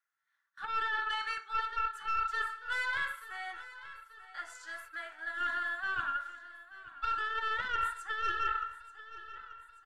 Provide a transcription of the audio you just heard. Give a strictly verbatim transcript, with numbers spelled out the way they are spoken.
Hold up, baby boy, don't talk, just listen. Let's just make love for the last time.